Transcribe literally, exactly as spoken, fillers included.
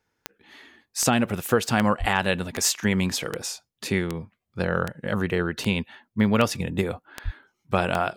sign up for the first time or added like a streaming service to their everyday routine. I mean, what else are you going to do? But uh,